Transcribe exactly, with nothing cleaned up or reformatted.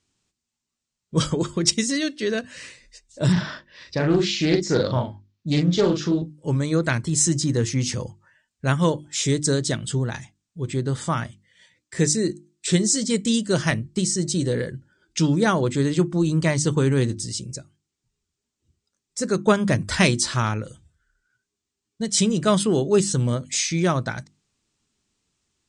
我我我其实就觉得，呃，假如学者哦研究出我们有打第四剂的需求，然后学者讲出来，我觉得 fine。可是全世界第一个喊第四剂的人，主要我觉得就不应该是辉瑞的执行长，这个观感太差了。那请你告诉我，为什么需要打